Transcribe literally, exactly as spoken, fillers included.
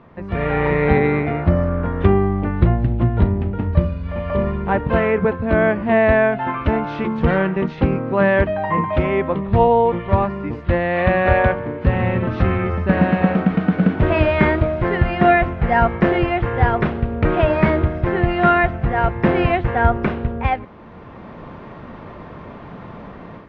I played with her hair, then she turned and she glared and gave a cold, frosty stare. Then she said, hands to yourself, to yourself, hands to yourself, to yourself.